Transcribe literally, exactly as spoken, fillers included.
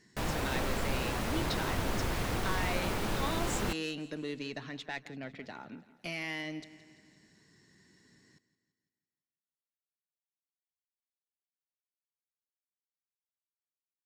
When I was a wee child, I recall seeing the movie The Hunchback of Notre Dame, and